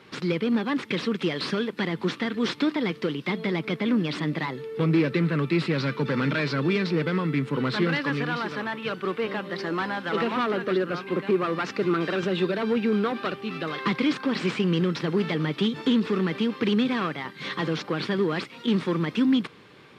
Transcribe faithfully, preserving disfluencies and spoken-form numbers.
Llevem abans que surti el sol per acostar-vos tota l'actualitat de la Catalunya central. Bon dia, temps de notícies a COPE Manresa. Avui ens llevem amb informacions... Manresa serà l'escenari el proper cap de setmana de la... El que fa l'actualitat esportiva, el bàsquet Manresa jugarà avui un nou partit de la... A tres quarts i cinc minuts de vuit del matí, informatiu primera hora. A dos quarts de dues, informatiu mig...